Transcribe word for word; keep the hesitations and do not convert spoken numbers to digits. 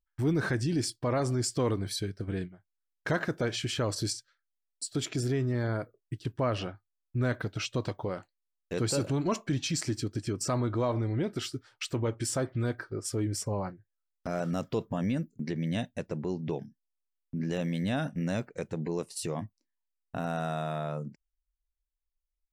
вы находились по разные стороны все это время. Как это ощущалось? То есть с точки зрения экипажа, НЭК — это что такое? Это... То есть это, можешь перечислить вот эти вот самые главные моменты, чтобы описать НЭК своими словами? А на тот момент для меня это был дом. Для меня НЭК — это было все. А...